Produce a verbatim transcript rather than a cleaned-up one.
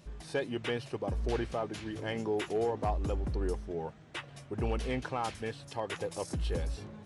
Set your bench to about a forty-five degree angle or about level three or four. We're doing incline bench to target that upper chest.